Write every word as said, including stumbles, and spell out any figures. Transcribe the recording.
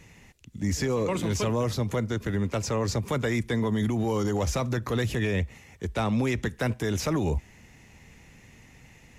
Liceo El Salvador Sanfuente, Experimental Salvador Sanfuente. Ahí tengo mi grupo de WhatsApp del colegio que está muy expectante del saludo.